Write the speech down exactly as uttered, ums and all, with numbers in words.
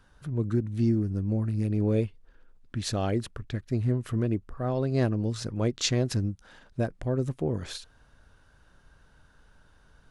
from a good view in the morning anyway, besides protecting him from any prowling animals that might chance in that part of the forest.